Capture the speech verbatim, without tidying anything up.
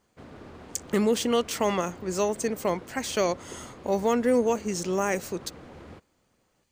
emotional trauma resulting from pressure or wondering what his life would